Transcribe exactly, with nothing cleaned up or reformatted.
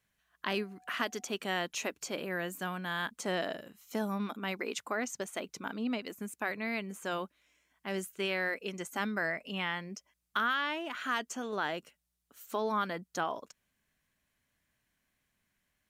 I had to take a trip to Arizona to film my Rage course with Psyched Mummy, my business partner. And so I was there in December and I had to like full on adult.